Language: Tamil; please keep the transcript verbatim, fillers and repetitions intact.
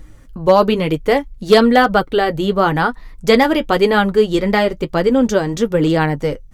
பாபி நடித்த யம்லா பக்லா தீவானா ஜனவரி பதினான்கு, இரண்டாயிரத்து பதினொன்று அன்று வெளியானது.